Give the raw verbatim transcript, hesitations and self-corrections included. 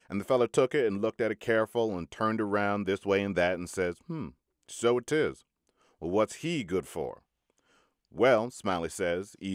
And the fella took it and looked at it careful and turned around this way and that and says, hmm, so it is. Well, what's he good for? Well, Smiley says,